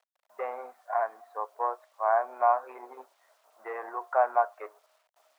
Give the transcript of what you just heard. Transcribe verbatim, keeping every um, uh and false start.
and support primarily the local market.